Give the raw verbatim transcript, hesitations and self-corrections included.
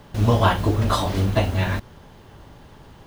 เมื่อวานกูเพิ่งขอมึงแต่งงาน